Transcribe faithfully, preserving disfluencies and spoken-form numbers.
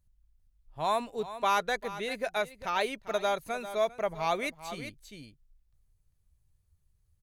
हम उत्पादक दीर्घस्थायी प्रदर्शनसँ प्रभावित छी।